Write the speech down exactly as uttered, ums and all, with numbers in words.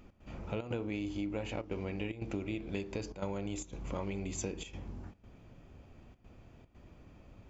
Along the way, he brushed up the Mandarin to read latest Taiwanese farming research.